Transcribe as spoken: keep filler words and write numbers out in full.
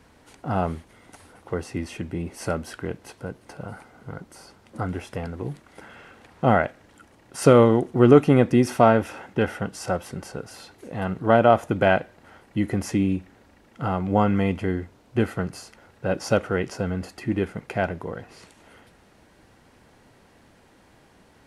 Um, of course, these should be subscript, but uh, that's understandable. All right, so we're looking at these five different substances, and right off the bat, you can see um, one major difference that separates them into two different categories.